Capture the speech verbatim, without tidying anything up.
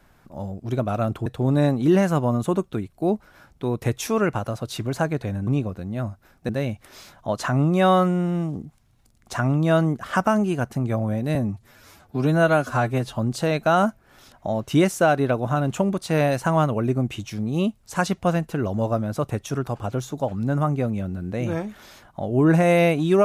어, 우리가 말하는 도, 돈은 일해서 버는 소득도 있고 또 대출을 받아서 집을 사게 되는 돈이거든요. 근데 어, 작년 작년 하반기 같은 경우에는 우리나라 가계 전체가 어, 디에스알이라고 하는 총부채 상환 원리금 비중이 사십 퍼센트를 넘어가면서 대출을 더 받을 수가 없는 환경이었는데 네. 어, 올해 이월